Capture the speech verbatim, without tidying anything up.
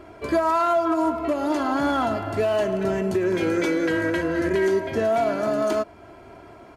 Kau lupakan menderita.